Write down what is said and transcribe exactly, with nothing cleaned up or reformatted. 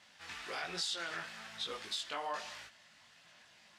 right in the center so it can start